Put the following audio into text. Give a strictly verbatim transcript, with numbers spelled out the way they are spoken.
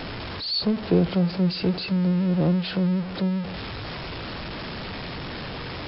супер разрушительный оранжевый дом.